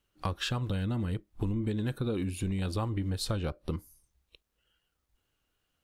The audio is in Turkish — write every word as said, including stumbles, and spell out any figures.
Akşam dayanamayıp bunun beni ne kadar üzdüğünü yazan bir mesaj attım.